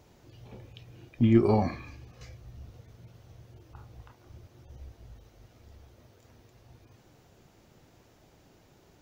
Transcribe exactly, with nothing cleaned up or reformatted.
U O.